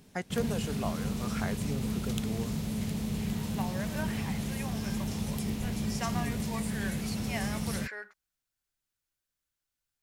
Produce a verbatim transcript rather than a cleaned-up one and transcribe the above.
还真的是老人和孩子用的会更多。老人跟孩子用的会更多，那相当于说是青年或者是